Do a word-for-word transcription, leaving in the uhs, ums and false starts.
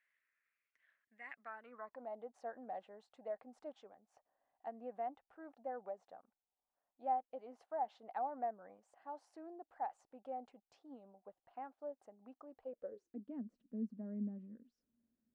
That body recommended certain measures to their constituents, and the event proved their wisdom. Yet it is fresh in our memories how soon the press began to teem with pamphlets and weekly papers against those very measures.